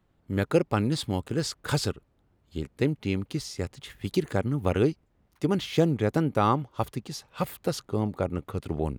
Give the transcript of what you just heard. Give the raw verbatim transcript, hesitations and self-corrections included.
مےٚ کٔر پننس موکلس کھسٕر ییٚلہ تٔمۍ ٹیم کہ صحتٕچ فکر کرنہٕ ورٲے تمن شین ریتن تام ہفتہٕ کس ہفتس کٲم کرنہٕ خٲطرٕ ووٚن۔